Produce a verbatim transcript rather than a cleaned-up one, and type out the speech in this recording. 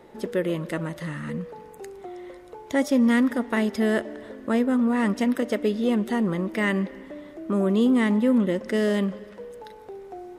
จะไปเรียนกรรมฐานถ้าเช่นนั้นก็ไปเถอะไว้ว่างๆฉันก็จะไปเยี่ยมท่านเหมือนกันหมู่นี้งานยุ่งเหลือเกิน